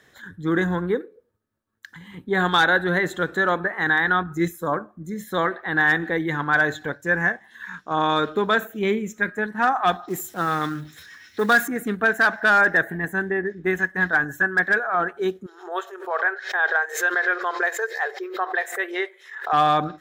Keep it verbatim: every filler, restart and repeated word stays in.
जुड़े होंगे। ये हमारा जो है structure of the anion of जिस सॉल्ट, जिस सॉल्ट एनायन का ये हमारा स्ट्रक्चर है। तो बस यही स्ट्रक्चर था। अब इस तो बस ये सिंपल सा आपका डेफिनेशन दे दे सकते हैं ट्रांजिशन मेटल। और एक most important transition metal complexes alkene complex का ये